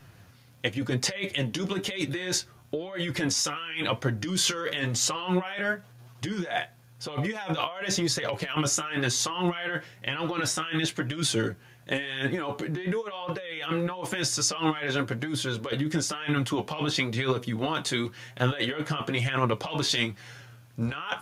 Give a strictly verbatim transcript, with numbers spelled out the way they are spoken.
If you can take and duplicate this, or you can sign a producer and songwriter, do that. So if you have the artist and you say, okay, I'm gonna sign this songwriter and I'm gonna sign this producer, and you know, they do it all day. I'm no offense to songwriters and producers, but you can sign them to a publishing deal if you want to and let your company handle the publishing. Not